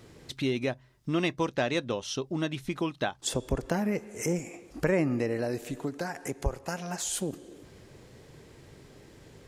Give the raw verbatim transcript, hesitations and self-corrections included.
Spiega, non è portare addosso una difficoltà. Sopportare è prendere la difficoltà e portarla su.